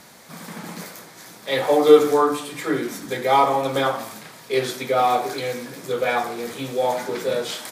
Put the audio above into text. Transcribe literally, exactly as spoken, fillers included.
and hold those words to truth. The God on the mountain is the God in the valley, and He walks with us